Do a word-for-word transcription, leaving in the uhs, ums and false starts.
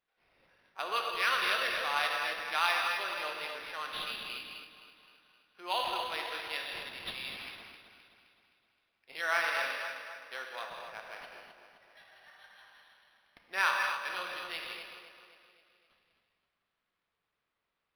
I looked down the other side, and there's a guy in Foothill named Rashawn Sheehy, who also played for the Kansas City Chiefs. And here I am, Derek Watson's halfback. Now, I know what you're thinking.